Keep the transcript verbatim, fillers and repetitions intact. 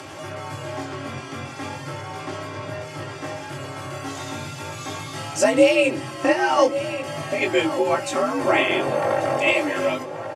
Zidane, help! They've been for a turnaround. Damn, you're ugly.